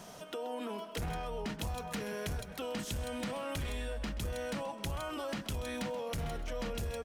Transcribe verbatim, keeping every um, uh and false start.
Unos tragos pa' que esto se me olvide, pero cuando estoy borracho le